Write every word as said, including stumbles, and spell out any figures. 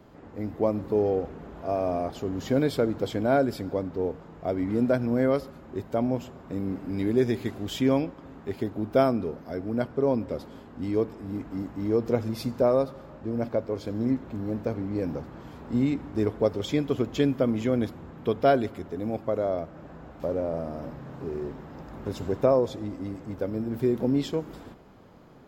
En cuanto a soluciones habitacionales, en cuanto a viviendas nuevas, estamos en niveles de ejecución, ejecutando algunas prontas y, y, y otras licitadas de unas catorce mil quinientas viviendas. Y de los cuatrocientos ochenta millones totales que tenemos para, para eh, presupuestados y, y, y también del fideicomiso,